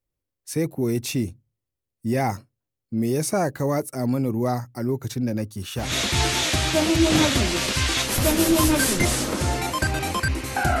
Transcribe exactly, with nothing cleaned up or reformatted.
Sai kuwa ya ce, Ya, me yasa ka watsa mini ruwa a lokacin da nake sha?